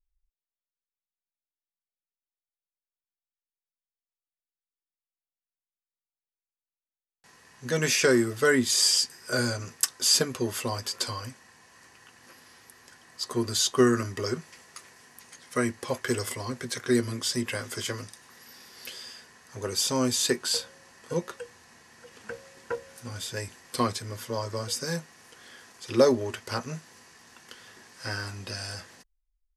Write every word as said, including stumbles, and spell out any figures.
I'm going to show you a very um, simple fly to tie. It's called the squirrel and blue. It's a very popular fly, particularly amongst sea trout fishermen. I've got a size six hook, nicely tight in my fly vise there. It's a low water pattern, and uh,